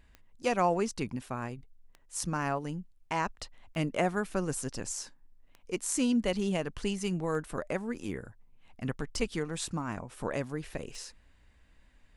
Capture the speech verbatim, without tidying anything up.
yet always dignified, smiling, apt, and ever felicitous. It seemed that he had a pleasing word for every ear, and a particular smile for every face.